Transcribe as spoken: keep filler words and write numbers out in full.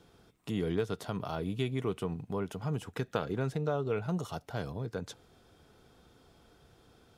열려서 참 아, 이 계기로 좀 뭘 좀 하면 좋겠다 이런 생각을 한 것 같아요. 일단